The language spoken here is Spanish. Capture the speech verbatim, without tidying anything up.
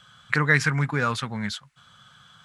Creo que hay que ser muy cuidadoso con eso.